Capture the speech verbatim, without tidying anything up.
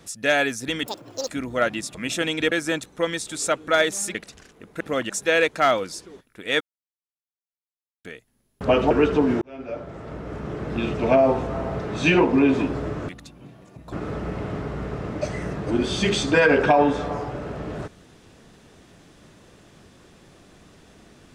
Diaries Limited, Kuruhura District, commissioning the President promised to supply six projects dairy cows to every. But the rest of Uganda is to have zero grazing. With six dairy cows